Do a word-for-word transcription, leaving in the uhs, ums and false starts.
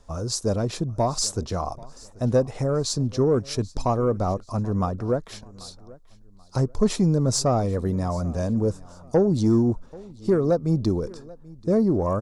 was that I should boss the job, and that Harris and George should potter about under my directions. I pushing them aside every now and then with, "Oh, you, here, let me do it. There you are.